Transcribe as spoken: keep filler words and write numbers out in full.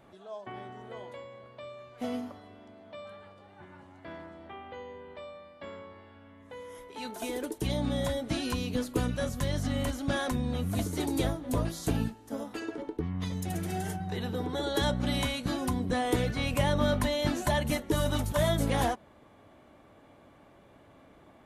Hey. Yo quiero que me digas cuántas veces, mami, fuiste mi amorcito. Perdona la pregunta, he llegado a pensar que todo fue acá.